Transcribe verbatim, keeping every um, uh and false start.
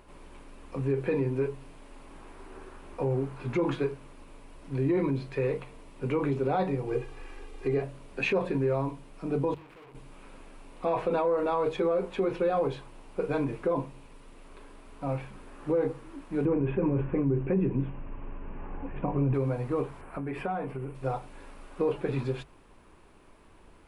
of the opinion that oh, the drugs that the humans take, the druggies that I deal with, they get a shot in the arm and they're buzzing for half an hour, an hour, two, two or three hours, but then they've gone. Now, if we're, you're doing the similar thing with pigeons, it's not going to do them any good. And besides that, those pigeons have